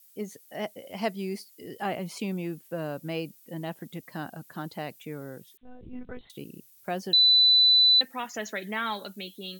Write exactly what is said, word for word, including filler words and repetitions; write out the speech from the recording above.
Is uh, have you? I assume you've uh, made an effort to co- uh, contact your uh, university president. The process right now of making